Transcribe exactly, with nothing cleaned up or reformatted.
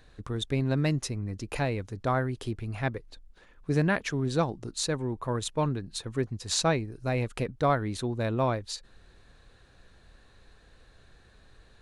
has been lamenting the decay of the diary-keeping habit, with the natural result that several correspondents have written to say that they have kept diaries all their lives.